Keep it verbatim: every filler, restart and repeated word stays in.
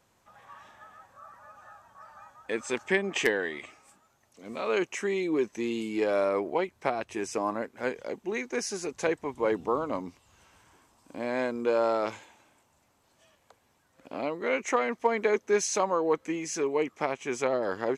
It's a pin cherry. Another tree with the uh, white patches on it. I, I believe this is a type of viburnum. And uh, I'm going to try and find out this summer what these uh, white patches are. I've